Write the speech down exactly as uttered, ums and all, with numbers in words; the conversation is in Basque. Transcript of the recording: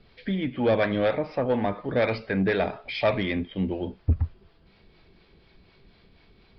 Espiritua baino errazago makurrarazten dela sarri entzun dugu.